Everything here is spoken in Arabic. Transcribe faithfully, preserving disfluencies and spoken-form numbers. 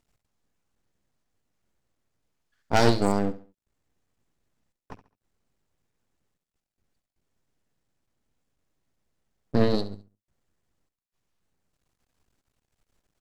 ايوه ايوه. مم.